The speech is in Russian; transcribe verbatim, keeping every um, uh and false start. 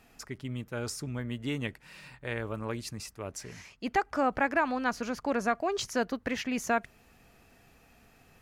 с какими-то суммами денег э, в аналогичной ситуации. Итак, программа у нас уже скоро закончится. Тут пришли сообщения.